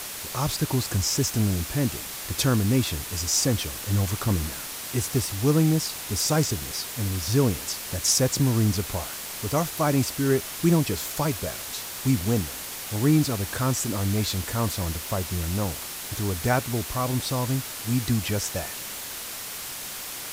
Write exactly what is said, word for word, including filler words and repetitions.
With obstacles consistently impending, determination is essential in overcoming them. It's this willingness, decisiveness, and resilience that sets Marines apart. With our fighting spirit, we don't just fight battles, we win them. Marines are the constant our nation counts on to fight the unknown. And through adaptable problem solving, we do just that.